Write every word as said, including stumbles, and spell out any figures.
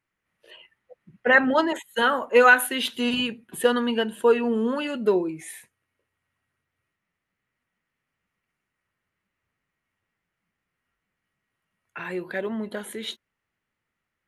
Premonição, eu assisti, se eu não me engano, foi o um e o dois. Ai, eu quero muito assistir.